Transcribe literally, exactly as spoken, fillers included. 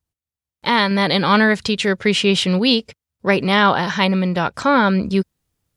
And that in honor of Teacher Appreciation Week, right now at Heinemann dot com, you